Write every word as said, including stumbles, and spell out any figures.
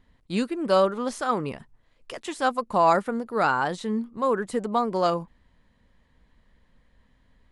You can go to Lawsonia, get yourself a car from the garage, and motor to the bungalow.